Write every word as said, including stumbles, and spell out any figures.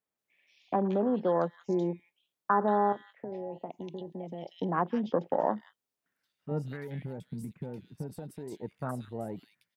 and many doors to other careers that you would have never imagined before. So that's very interesting because so essentially it sounds like